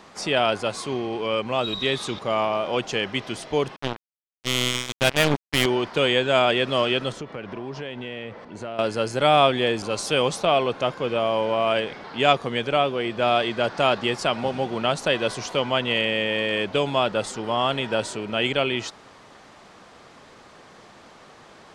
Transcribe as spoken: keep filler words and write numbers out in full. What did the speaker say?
Za svu mladu djecu koja hoće biti u sportu, da ne uspiju, to je jedno, jedno super druženje za, za zdravlje, za sve ostalo, tako da ovaj, jako mi je drago i da, i da ta djeca mo, mogu nastaviti, da su što manje doma, da su vani, da su na igralištu.